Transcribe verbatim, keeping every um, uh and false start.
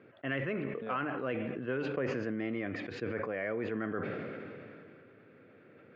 And I think yeah. on like those places in Manayunk specifically, I always remember